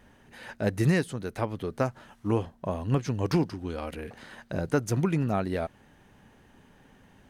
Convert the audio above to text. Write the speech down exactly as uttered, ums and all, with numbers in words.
디네 손데 타부도다 로 ngapju ngaju jugo yare da zambuling naliya